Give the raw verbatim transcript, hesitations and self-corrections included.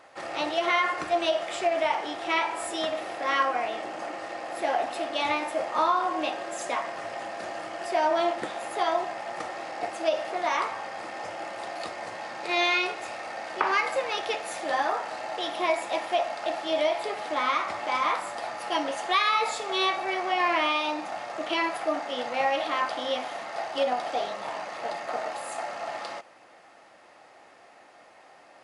And you have to make sure that you can't see the flour anymore. So it should get into all mixed up. So, when, so let's wait for that. And you want to make it slow because if it if you do it too flat, fast, it's going to be splashing everywhere and the parents won't be very happy if you don't clean that, of course.